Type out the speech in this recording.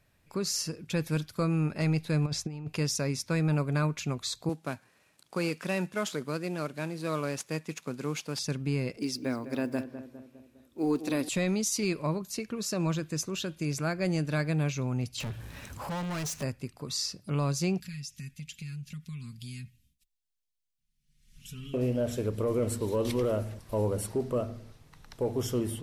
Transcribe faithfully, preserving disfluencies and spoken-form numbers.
Kus četvrtkom emitujemo snimke sa istoimenog naučnog skupa koji je krajem prošle godine organizovalo Estetičko društvo Srbije iz Beograda. U trećoj emisiji ovog ciklusa možete slušati izlaganje Dragana Žunića, Homo esteticus, lozinka estetičke antropologije. Članovi našeg programskog odbora ovoga skupa pokušali su